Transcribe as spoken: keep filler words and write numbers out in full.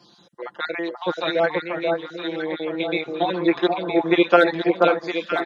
Care o să ajungem în fond de când e militare, militare, militare.